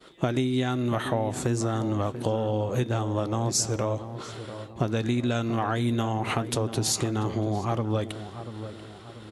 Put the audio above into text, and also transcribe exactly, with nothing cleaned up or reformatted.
وليا وحافظا وقائدا وناصرا ودليلا وعينا حتى تسكنه أرضك